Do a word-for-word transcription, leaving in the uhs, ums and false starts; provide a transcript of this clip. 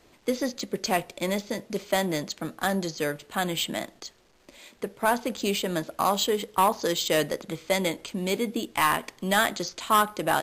This is to protect innocent defendants from undeserved punishment. The prosecution must also, also show that the defendant committed the act, not just talked about